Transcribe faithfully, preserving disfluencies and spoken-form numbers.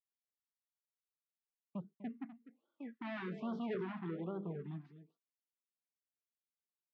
Ah, sí, sí, lo conozco, lo conozco, lo conozco.